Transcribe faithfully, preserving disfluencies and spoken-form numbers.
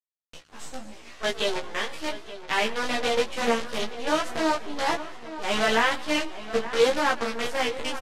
Porque un ángel, ahí no le había dicho el ángel, Dios te va a cuidar, y ahí va el ángel cumpliendo la promesa de Cristo